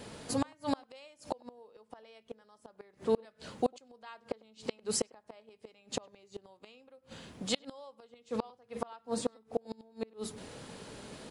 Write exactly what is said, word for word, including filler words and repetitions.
Mais uma vez, como eu falei aqui na nossa abertura, o último dado que a gente tem do Secafé é referente ao mês de novembro. De novo, a gente volta aqui a falar com o senhor com números